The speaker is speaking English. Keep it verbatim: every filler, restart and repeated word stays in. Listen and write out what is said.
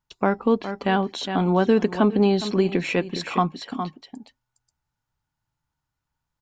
sparkled doubts on whether the company's leadership is competent.